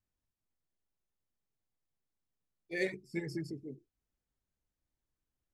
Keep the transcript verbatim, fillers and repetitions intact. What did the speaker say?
Eh, sí, sí, sí, sí.